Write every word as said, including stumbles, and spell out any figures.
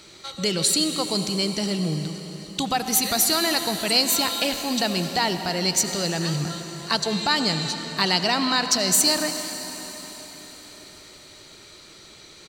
de los cinco continentes del mundo. Tu participación en la conferencia es fundamental para el éxito de la misma. Acompáñanos a la gran marcha de cierre